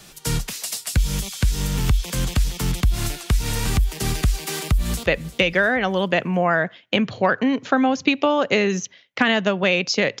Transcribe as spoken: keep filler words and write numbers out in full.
bit bigger and a little bit more important for most people is kind of the way to